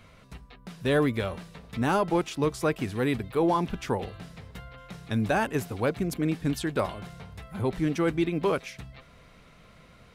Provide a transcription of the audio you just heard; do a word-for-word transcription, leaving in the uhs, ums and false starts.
There we go. Now Butch looks like he's ready to go on patrol. And that is the Webkinz Mini Pincer dog. I hope you enjoyed meeting Butch.